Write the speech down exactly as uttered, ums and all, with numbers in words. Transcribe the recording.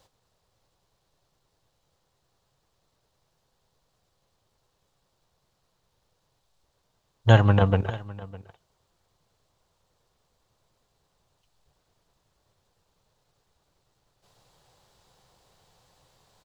Benar benar benar benar benar.